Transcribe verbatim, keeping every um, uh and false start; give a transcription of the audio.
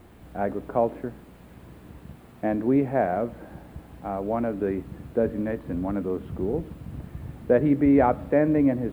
agriculture. And we have uh, one of the designates in one of those schools that he be outstanding in his